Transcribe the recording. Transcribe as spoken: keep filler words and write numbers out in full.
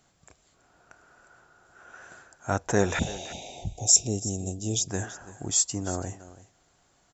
отель последней надежды устиновой